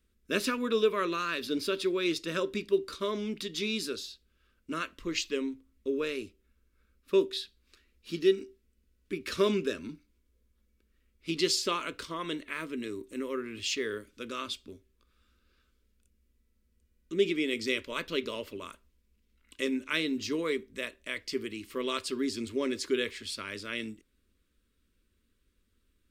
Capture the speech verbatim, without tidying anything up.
That's how we're to live our lives in such a way as to help people come to Jesus, not push them away. Folks, he didn't become them. He just sought a common avenue in order to share the gospel. Let me give you an example. I play golf a lot, and I enjoy that activity for lots of reasons. One, it's good exercise. I